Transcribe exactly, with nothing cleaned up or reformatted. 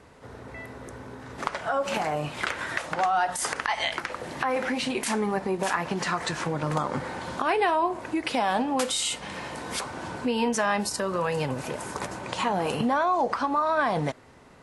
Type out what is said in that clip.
Okay. What? I, I appreciate you coming with me, but I can talk to Ford alone. I know you can, which means I'm still going in with you. Kelly. No, come on.